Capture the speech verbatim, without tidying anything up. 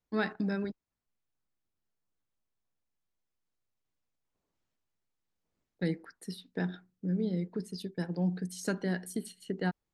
Ouais, bah oui. Bah écoute, c'est super. Bah oui, écoute, c'est super. Donc, si ça t'est, si c'était